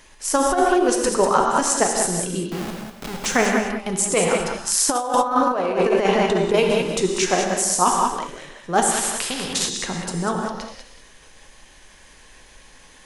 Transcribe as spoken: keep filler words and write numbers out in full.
So when he was to go up the steps in the evening, tramp and stamped so on the way that they had to beg him to tread softly, lest the king should come to know it.